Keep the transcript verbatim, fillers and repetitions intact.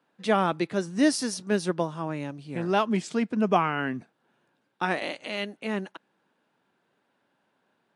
job because this is miserable how I am here. And let me sleep in the barn. I and and